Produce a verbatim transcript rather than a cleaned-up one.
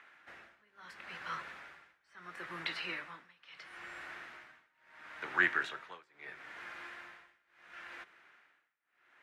We lost people. Some of the wounded here won't make it. The Reapers are closing in.